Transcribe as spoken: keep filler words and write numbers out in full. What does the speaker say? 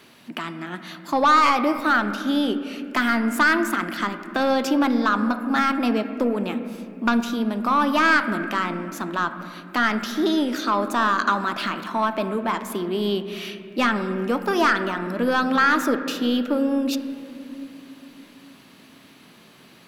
กันนะเพราะว่าด้วยความที่การสร้างสรรค์คาแรคเตอร์ที่มันล้ำมากๆในเว็บตูนเนี่ยบางทีมันก็ยากเหมือนกันสำหรับการที่เขาจะเอามาถ่ายทอดเป็นรูปแบบซีรีส์อย่างยกตัวอย่างอย่างเรื่องล่าสุดที่เพิ่ง